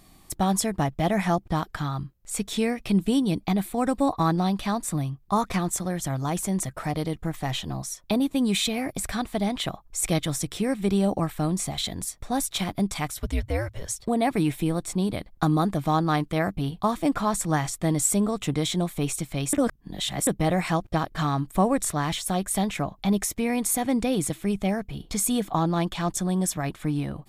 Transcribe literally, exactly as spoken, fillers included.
Sponsored by BetterHelp dot com. Secure, convenient, and affordable online counseling. All counselors are licensed, accredited professionals. Anything you share is confidential. Schedule secure video or phone sessions, plus chat and text with your therapist whenever you feel it's needed. A month of online therapy often costs less than a single traditional face-to-face. BetterHelp.com forward slash Psych Central and experience seven days of free therapy to see if online counseling is right for you.